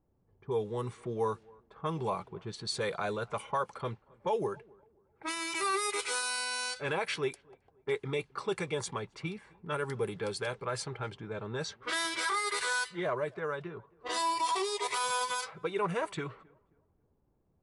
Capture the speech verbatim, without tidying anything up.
to a one four tongue block, which is to say I let the harp come forward. And actually, it may click against my teeth. Not everybody does that, but I sometimes do that on this. Yeah, right there I do. But you don't have to.